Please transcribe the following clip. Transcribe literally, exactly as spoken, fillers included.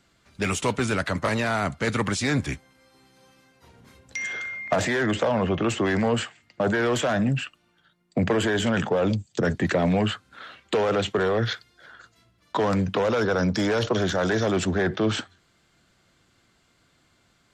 de los topes de la campaña Petro Presidente. Así es, Gustavo, nosotros tuvimos más de dos años, un proceso en el cual practicamos todas las pruebas, con todas las garantías procesales a los sujetos